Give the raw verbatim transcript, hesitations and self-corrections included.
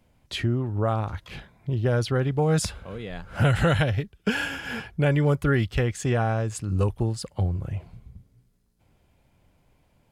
to rock. You guys ready, boys? Oh, yeah. All right. ninety-one point three K X C I's Locals Only.